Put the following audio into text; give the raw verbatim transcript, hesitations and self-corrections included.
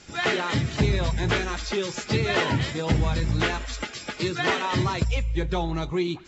I kill and then I chill still. Kill what is left is what I like. If you don't agree.